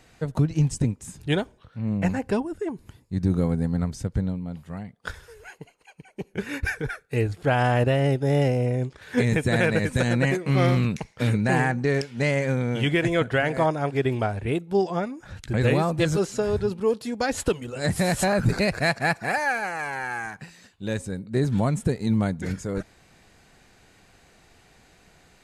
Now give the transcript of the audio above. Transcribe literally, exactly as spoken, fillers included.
You have good instincts. You know? Mm. And I go with him. You do go with him, and I'm sipping on my drink. It's Friday then. It's it's mm, mm, You're getting your drink on. I'm getting my Red Bull on. Today's well, episode is brought to you by Stimulants. Listen, there's Monster in my drink, so